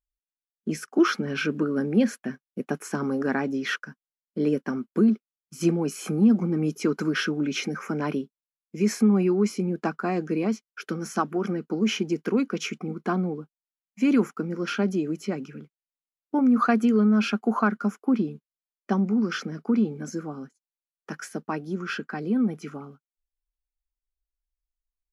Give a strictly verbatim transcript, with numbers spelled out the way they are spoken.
И скучное же было место, этот самый городишко. Летом пыль, зимой снегу наметет выше уличных фонарей. Весной и осенью такая грязь, что на Соборной площади тройка чуть не утонула. Веревками лошадей вытягивали. Помню, ходила наша кухарка в курень. Там булочная курень называлась. Так сапоги выше колен надевала.